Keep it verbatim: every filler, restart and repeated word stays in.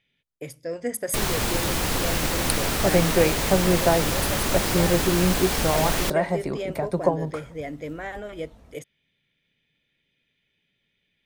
Esto esta situación Oedd e'n dweud celwyddau felly roedd hi'n gweithio o adre heddiw i gadw golwg.